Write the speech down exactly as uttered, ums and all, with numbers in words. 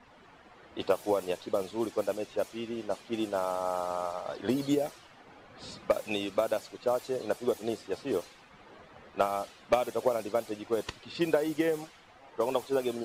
itakuwa ni akiba nzuri kwenda mechi ya pili. Nafikiri na Libya ba, ni baada ya siku chache inapigwa Tunisia, sio? Na bado itakuwa na advantage kwetu. Tukishinda hii game tutakwenda kucheza game